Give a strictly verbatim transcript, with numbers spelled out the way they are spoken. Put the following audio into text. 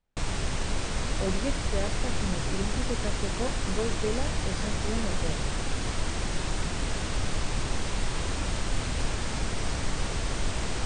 Horiek zehaztasunez identifikatzeko gai dela esan zuen ordeak.